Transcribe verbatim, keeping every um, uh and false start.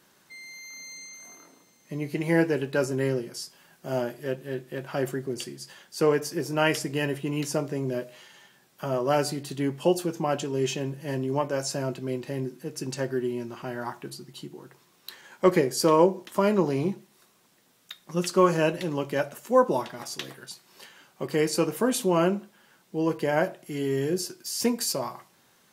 And you can hear that it doesn't alias uh, at, at, at high frequencies. So it's, it's nice, again, if you need something that uh, allows you to do pulse width modulation and you want that sound to maintain its integrity in the higher octaves of the keyboard. Okay, so finally, let's go ahead and look at the four-block oscillators. Okay, so the first one we'll look at is SyncSaw.